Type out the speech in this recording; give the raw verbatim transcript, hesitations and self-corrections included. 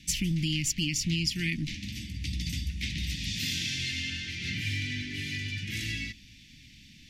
From the S B S Newsroom.